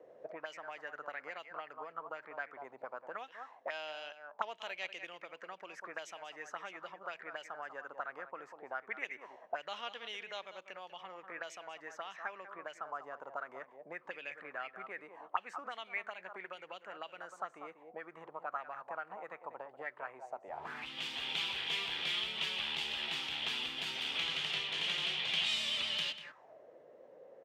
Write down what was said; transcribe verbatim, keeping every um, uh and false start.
ක්‍රීඩා සමාජය අතර තරගය රත්මලාන ගුවන් හමුදා ක්‍රීඩා පිටියේදී පැවැත්වෙනවා. තවත් තරගයක් එදිනම පැවැත්වෙනවා පොලිස් ක්‍රීඩා සමාජය සහ යුද හමුදා ක්‍රීඩා සමාජය අතර තරගය පොලිස් ක්‍රීඩා පිටියේදී. දහඅට වෙනි ඉරිදා පැවැත්වෙනවා මහනුවර ක්‍රීඩා සමාජය සහ හැව්ලොව ක්‍රීඩා සමාජය අතර තරගය නිත්‍යවේල ක්‍රීඩා පිටියේදී. අපි සූදානම් මේ තරග පිළිබඳවත් ලබන සතියේ මේ විදිහටම කතා බහ කරන්න. එතෙක් ඔබට ජයග්‍රාහී සතියක්.